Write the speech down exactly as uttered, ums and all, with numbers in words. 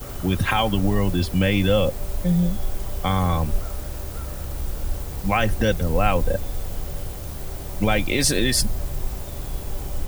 with how the world is made up, mm-hmm. um, life doesn't allow that. Like it's it's